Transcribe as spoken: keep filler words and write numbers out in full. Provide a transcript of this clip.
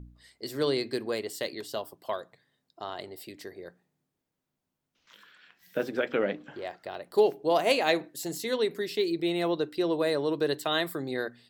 is really a good way to set yourself apart uh, in the future here. That's exactly right. Yeah, got it. Cool. Well, hey, I sincerely appreciate you being able to peel away a little bit of time from your